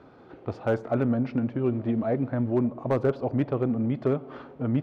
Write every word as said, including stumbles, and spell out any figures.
Das heißt, alle Menschen in Thüringen, die im Eigenheim wohnen, aber selbst auch Mieterinnen und Mieter, äh,